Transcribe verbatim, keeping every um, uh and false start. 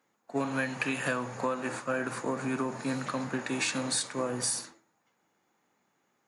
Coventry have qualified for European competitions twice.